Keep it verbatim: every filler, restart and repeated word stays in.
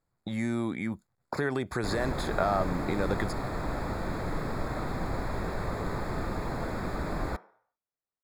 you you clearly present, um, you know, the.